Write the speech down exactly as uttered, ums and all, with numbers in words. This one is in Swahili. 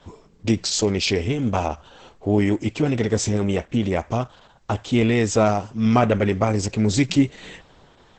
Dickson Shehemba huyu, ikiwa ni katika sehemu ya pili hapa akieleza mada mbalimbali za kimuziki